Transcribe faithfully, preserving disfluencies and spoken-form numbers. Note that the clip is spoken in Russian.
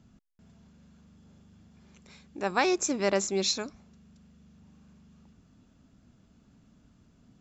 давай я тебя рассмешу